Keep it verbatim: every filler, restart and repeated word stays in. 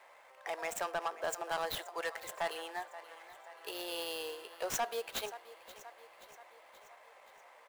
a imersão das mandalas de cura cristalina. E eu sabia que tinha